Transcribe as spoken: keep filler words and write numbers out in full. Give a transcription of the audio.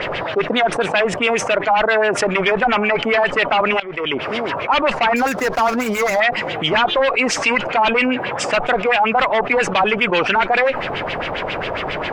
इतनी एक्सरसाइज की सरकार से निवेदन हमने किया है, चेतावनियां भी दे ली। अब फाइनल चेतावनी ये है, या तो इस शीतकालीन सत्र के अंदर ओपीएस बहाली की घोषणा करे